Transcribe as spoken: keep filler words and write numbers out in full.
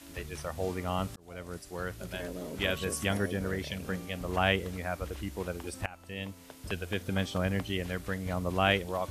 They just are holding on for whatever it's worth. And then you have this younger generation bringing in the light, and you have other people that are just tapped in to the fifth dimensional energy, and they're bringing on the light, and we're all